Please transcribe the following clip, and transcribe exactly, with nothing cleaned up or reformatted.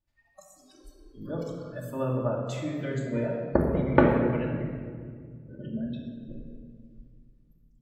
Go. I fill up about two thirds of the way up. You can go ahead and put it in there.